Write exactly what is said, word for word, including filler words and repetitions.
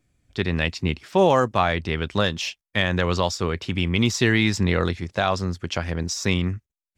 did in nineteen eighty-four by David Lynch. And there was also a T V miniseries in the early two thousands, which I haven't seen.